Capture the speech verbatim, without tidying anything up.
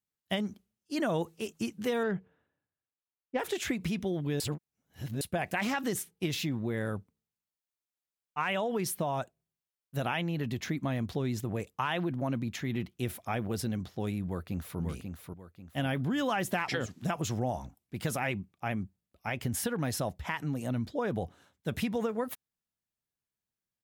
And, you know, it, it, they're, you have to treat people with respect. I have this issue where I always thought that I needed to treat my employees the way I would want to be treated if I was an employee working for me. Working for working, for and I realized that sure. was that was wrong because I I'm I consider myself patently unemployable. The people that work for